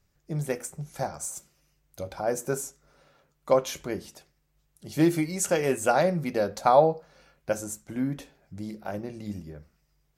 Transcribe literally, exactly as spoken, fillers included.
im sechsten Vers. Dort heißt es, Gott spricht: Ich will für Israel sein wie der Tau, dass es blüht wie eine Lilie.